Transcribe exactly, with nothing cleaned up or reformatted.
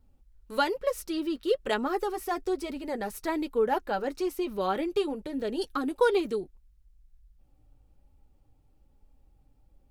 One plus టీవీకి ప్రమాదవశాత్తు జరిగిన నష్టాన్ని కూడా కవర్ చేసే వారంటీ ఉంటుందని అనుకోలేదు.